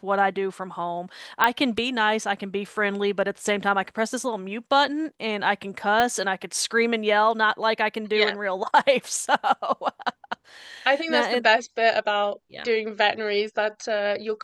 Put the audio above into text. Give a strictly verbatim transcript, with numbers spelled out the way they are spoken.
what I do from home. I can be nice, I can be friendly, but at the same time, I can press this little mute button and I can cuss and I could scream and yell, not like I can do yeah. in real life. So I think that's now, the it, best bit about yeah. doing veterinary is that uh, you're